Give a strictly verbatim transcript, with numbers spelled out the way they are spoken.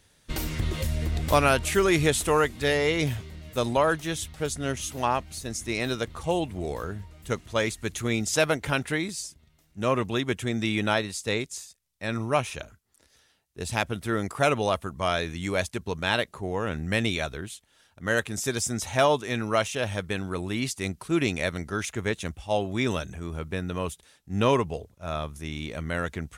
On a truly historic day, the largest prisoner swap since the end of the Cold War took place between seven countries, notably between the United States and Russia. This happened through incredible effort by the U S Diplomatic Corps and many others. American citizens held in Russia have been released, including Evan Gershkovich and Paul Whelan, who have been the most notable of the American